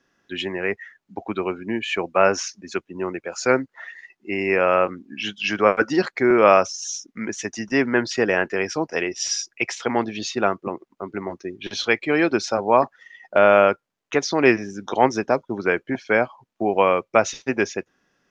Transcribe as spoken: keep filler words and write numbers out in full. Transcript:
de générer beaucoup de revenus sur base des opinions des personnes. Et euh, je, je dois dire que euh, cette idée, même si elle est intéressante, elle est extrêmement difficile à implémenter. Je serais curieux de savoir euh, quelles sont les grandes étapes que vous avez pu faire pour euh, passer de cette